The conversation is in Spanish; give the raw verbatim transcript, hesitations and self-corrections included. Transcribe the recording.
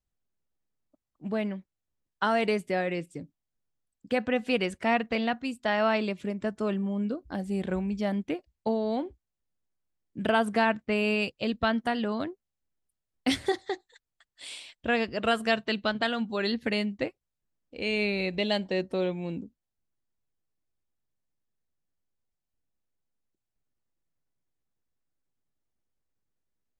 Bueno, a ver este, a ver este. ¿Qué prefieres, caerte en la pista de baile frente a todo el mundo, así re humillante, o rasgarte el pantalón, ra- rasgarte el pantalón por el frente, eh, delante de todo el mundo?